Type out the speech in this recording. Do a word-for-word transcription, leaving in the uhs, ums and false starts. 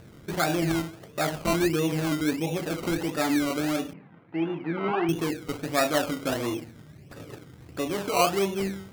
साले हैं, पाकिस्तानी लोग हैं जो बहुत अच्छे से कामयाब हैं और पूरी दुनिया उनसे इस्तेफादा हासिल कर रही है। तो दोस्तों आप लोग भी